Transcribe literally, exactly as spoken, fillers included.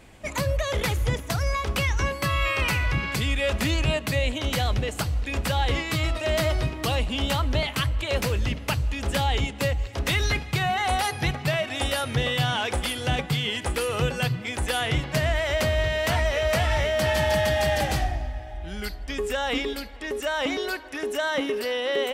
धीरे धीरे देहिया में सट जाई दे, बहिया में आके होली पट जाई दे। दिल के भितरिया में आग लगी तो लग जाई दे। लुट जाई लुट जाई लुट जाई रे।